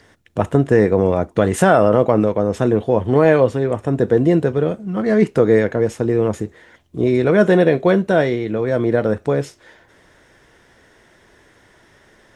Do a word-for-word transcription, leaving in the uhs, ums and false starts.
bastante como actualizado, ¿no? Cuando, cuando salen juegos nuevos, soy bastante pendiente, pero no había visto que, que había salido uno así. Y lo voy a tener en cuenta y lo voy a mirar después.